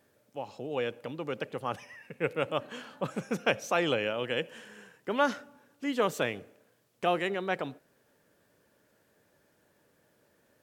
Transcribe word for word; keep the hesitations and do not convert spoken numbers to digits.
哇！好愛啊，咁都俾佢滴咗翻嚟，真係犀利啊 ！OK， 咁咧呢座城究竟有咩咁？